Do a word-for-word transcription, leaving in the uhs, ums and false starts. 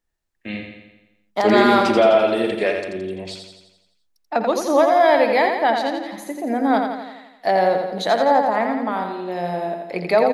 مم. قولي لي انت انا بقى ليه رجعتي مصر؟ بص، هو انا رجعت عشان حسيت ان انا آه، مش قادره اتعامل مع ال- الجو